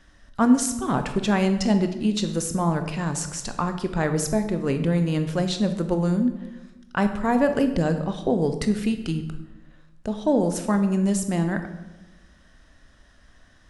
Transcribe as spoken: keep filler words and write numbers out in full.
On the spot which I intended each of the smaller casks to occupy respectively during the inflation of the balloon, I privately dug a hole two feet deep, the holes forming in this manner